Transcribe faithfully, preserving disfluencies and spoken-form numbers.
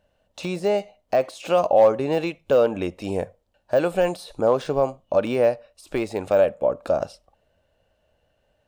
चीज़ें extra ordinary turn लेती हैं। हेलो फ्रेंड्स, मैं हूं शुभम और ये है स्पेस इनफिनिट पॉडकास्ट।